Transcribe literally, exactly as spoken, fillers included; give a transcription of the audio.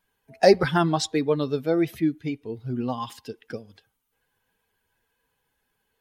Abraham must be one of the very few people who laughed at God.